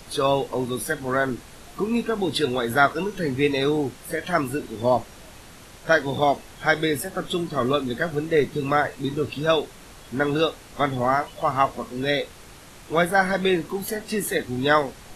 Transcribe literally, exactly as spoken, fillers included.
châu Âu ông Josep Borrell cũng như các bộ trưởng ngoại giao các nước thành viên e u sẽ tham dự cuộc họp. Tại cuộc họp, hai bên sẽ tập trung thảo luận về các vấn đề thương mại, biến đổi khí hậu, năng lượng, văn hóa, khoa học và công nghệ. Ngoài ra hai bên cũng sẽ chia sẻ cùng nhau